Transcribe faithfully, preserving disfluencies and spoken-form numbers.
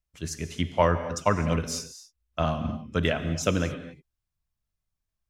just a key part. It's hard to notice. Um, but yeah, I mean, something like